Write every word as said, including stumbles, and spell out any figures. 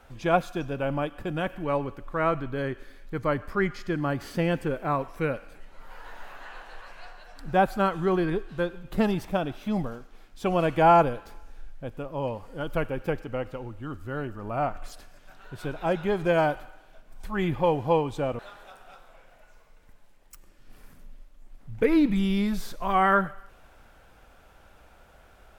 suggested that I might connect well with the crowd today if I preached in my Santa outfit. That's not really the, the, Kenny's kind of humor. So when I got it, I thought, oh, in fact, I texted back, oh, you're very relaxed. I said, I give that three ho-hos out of. Babies are